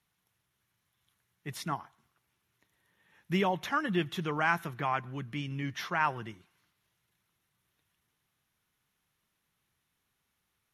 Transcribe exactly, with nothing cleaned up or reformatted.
It's not. The alternative to the wrath of God would be neutrality.